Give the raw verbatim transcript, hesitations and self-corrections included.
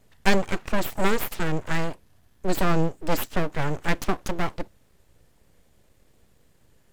And of course, last time I was on this program, I talked about the